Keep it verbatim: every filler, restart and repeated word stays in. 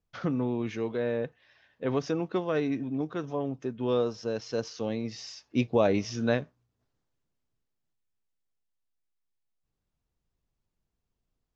no jogo é, é você nunca vai, nunca vão ter duas é, sessões iguais, né?